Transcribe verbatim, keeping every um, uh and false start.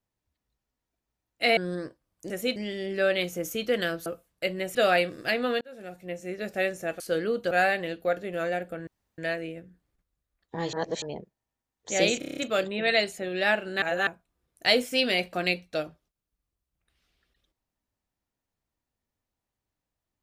Eh, decir, lo necesito en absoluto. Necesito, hay, hay momentos en los que necesito estar encerrada absoluto en el cuarto y no hablar con nadie. Ay, yo también. Y sí, ahí, sí, tipo, sí. Ni ver el celular, nada. Ahí sí me desconecto.